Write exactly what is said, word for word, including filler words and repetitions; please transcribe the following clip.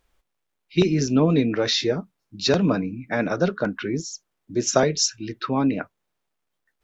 He is known in Russia, Germany and other countries besides Lithuania.